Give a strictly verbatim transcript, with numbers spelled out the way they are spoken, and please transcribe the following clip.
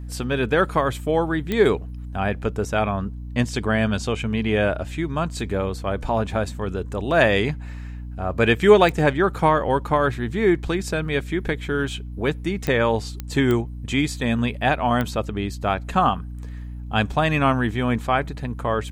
submitted their cars for review. Now, I had put this out on Instagram and social media a few months ago, so I apologize for the delay. Uh, but if you would like to have your car or cars reviewed, please send me a few pictures with details to g stanley at r m sotheby's dot com. I'm planning on reviewing five to ten cars